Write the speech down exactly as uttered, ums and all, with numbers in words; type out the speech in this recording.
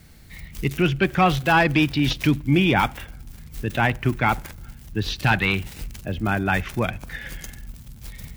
It was because diabetes took me up that I took up the study as my life work.